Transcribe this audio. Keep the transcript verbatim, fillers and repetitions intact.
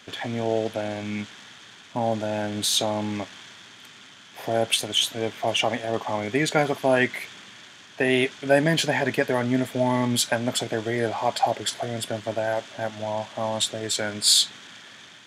Centennial, then oh, then some preps that they're probably shopping Abercrombie. These guys look like they they mentioned they had to get their own uniforms, and it looks like they raided Hot Topics clearance bin for that, more honestly, since